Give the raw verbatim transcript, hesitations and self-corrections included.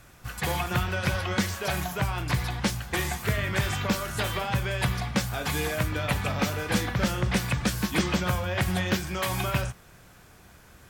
Born under the Brixton sun, his game is called surviving. At the end of the holiday term, you know it means no mercy.